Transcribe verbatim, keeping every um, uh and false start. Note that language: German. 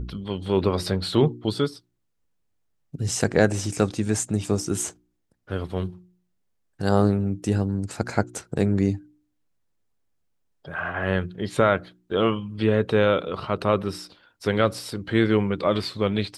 W- Oder was denkst du? Wo es ist? Ich sag ehrlich, ich glaube, die wissen nicht, was ist. Ja, warum? Ja, die haben verkackt irgendwie. Nein, ich sag, äh, wie hätte Katar das, sein ganzes Imperium mit alles oder nichts